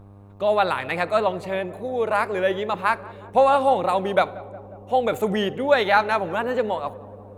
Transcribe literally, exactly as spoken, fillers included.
ก็วันหลังนะครับก็ลองเชิญคู่รักหรืออะไรอย่างนี้มาพักเพราะว่าห้องเรามีแบบห้องแบบสวีทด้วยครับนะผมว่าน่าจะเหมาะกับ